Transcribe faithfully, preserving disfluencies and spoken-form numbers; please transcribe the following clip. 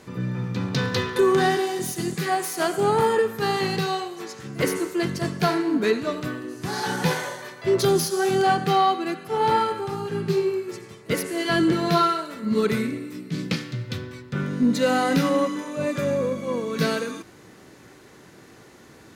Tú eres el cazador feroz, es tu flecha tan veloz. Yo soy la pobre codorniz, esperando a morir. Ya no puedo volar.